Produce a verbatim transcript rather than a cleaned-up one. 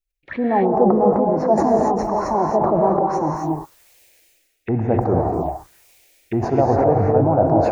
Prima ont augmenté de soixante-quinze pour cent à quatre-vingts pour cent. Exactement. Et cela reflète vraiment la tension